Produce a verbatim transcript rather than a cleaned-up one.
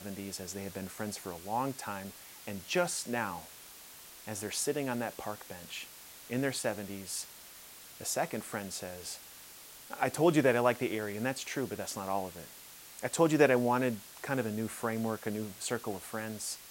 seventies, as they had been friends for a long time, and just now, as they're sitting on that park bench in their seventies, the second friend says, I told you that I like the area, and that's true, but that's not all of it. I told you that I wanted kind of a new framework, a new circle of friends.